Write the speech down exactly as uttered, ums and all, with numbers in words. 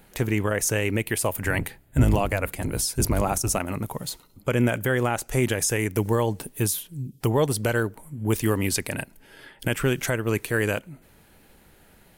activity where I say, make yourself a drink, and then log out of Canvas is my last assignment on the course. But in that very last page, I say the world is the world is better with your music in it. And I try to really carry that